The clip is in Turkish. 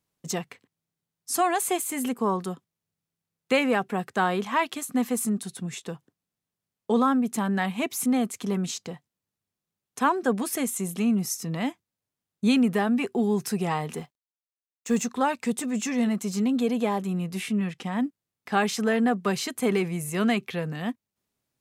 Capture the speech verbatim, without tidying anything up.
Sonra sessizlik oldu. Dev Yaprak dahil herkes nefesini tutmuştu. Olan bitenler hepsini etkilemişti. Tam da bu sessizliğin üstüne yeniden bir uğultu geldi. Çocuklar kötü bücür yöneticinin geri geldiğini düşünürken karşılarına başı televizyon ekranı,